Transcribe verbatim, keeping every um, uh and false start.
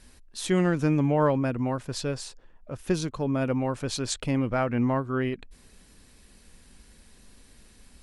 Sooner than the moral metamorphosis, a physical metamorphosis came about in Marguerite.